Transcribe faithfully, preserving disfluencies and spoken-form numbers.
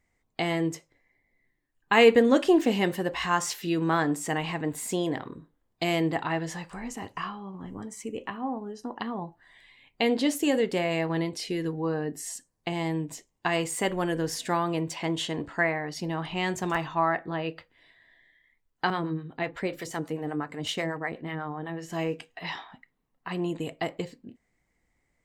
And I had been looking for him for the past few months and I haven't seen him. And I was like, where is that owl? I want to see the owl. There's no owl. And just the other day I went into the woods and I said one of those strong intention prayers, you know, hands on my heart, like, um, I prayed for something that I'm not going to share right now. And I was like, I need the, if